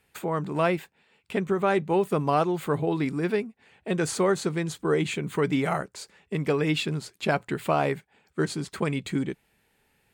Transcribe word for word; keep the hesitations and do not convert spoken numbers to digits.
Formed life can provide both a model for holy living and a source of inspiration for the arts in Galatians chapter five, verses twenty-two to